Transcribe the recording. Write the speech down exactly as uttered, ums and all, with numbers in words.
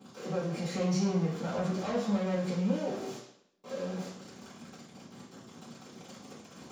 waar ik geen zin in heb. Maar over het algemeen heb ik een heel uh,